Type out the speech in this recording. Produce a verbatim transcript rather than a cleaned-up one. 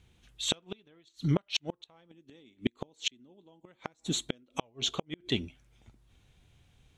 Suddenly there is much more time in the day because she no longer has to spend hours commuting.